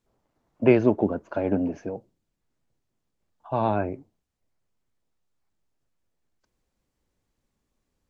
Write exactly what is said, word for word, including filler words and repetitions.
冷蔵庫が使えるんですよ。はい。